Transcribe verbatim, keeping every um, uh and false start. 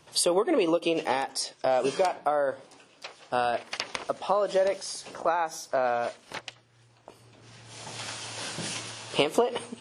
So we're going to be looking at, uh, we've got our uh, apologetics class uh, pamphlet.